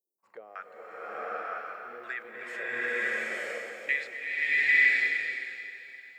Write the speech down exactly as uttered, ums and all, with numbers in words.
God, believe in the faith. Jesus.